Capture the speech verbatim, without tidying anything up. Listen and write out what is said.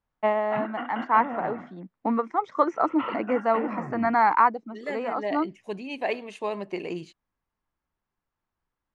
آآ م أنا مش عارفة أوي فيه، وما بافهمش خالص أصلًا في الأجازة، وحاسة إن أنا قاعدة في لا، لا، مسؤولية لأ، أصلًا. أنتِ خديني في أي مشوار ما تقلقيش.